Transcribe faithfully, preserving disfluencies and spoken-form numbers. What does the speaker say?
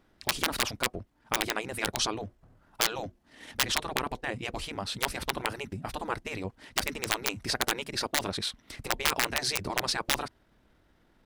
Όχι για να φτάσουν κάπου, αλλά για να είναι διαρκώς αλλού. Αλλού. Περισσότερο παρά ποτέ η εποχή μας νιώθει αυτόν τον μαγνήτη, αυτό το μαρτύριο και αυτή την ειδονή της ακατανίκητης απόδρασης, την οποία ο Αντρέ Ζιντ ονόμασε απόδραση.